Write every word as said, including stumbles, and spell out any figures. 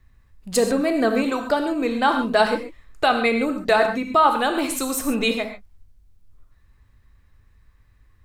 ਜਦੋਂ ਮੈਂ ਨਵੇਂ ਲੋਕਾਂ ਨੂੰ ਮਿਲਣਾ ਹੁੰਦਾ ਹੈ ਤਾਂ ਮੈਨੂੰ ਡਰ ਦੀ ਭਾਵਨਾ ਮਹਿਸੂਸ ਹੁੰਦੀ ਹੈ।